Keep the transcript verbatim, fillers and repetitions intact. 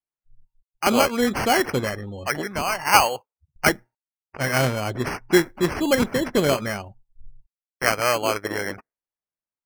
I'm what? not really excited for that anymore. Are you not? How? I, I, I don't know. I just there, there's so many things coming out now. Yeah, there are a lot of video games.